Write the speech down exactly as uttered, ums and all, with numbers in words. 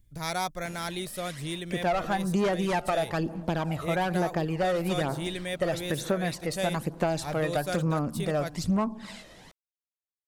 que trabajan día a día para, para mejorar la calidad de vida de las personas que están afectadas por el autismo, del autismo